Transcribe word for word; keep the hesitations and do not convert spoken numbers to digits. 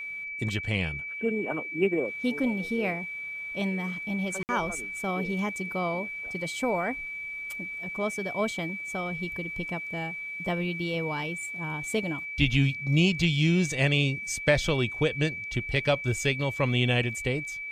in Japan. He couldn't hear in the in his house, so he had to go to the shore, uh, close to the ocean, so he could pick up the W D A Y's uh, signal. Did you need to use any special equipment to pick up the signal from the United States?